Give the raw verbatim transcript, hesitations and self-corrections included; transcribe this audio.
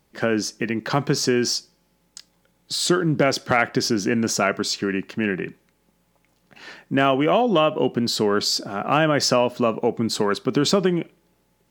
because it encompasses certain best practices in the cybersecurity community. Now, we all love open source. Uh, I myself love open source, but there's something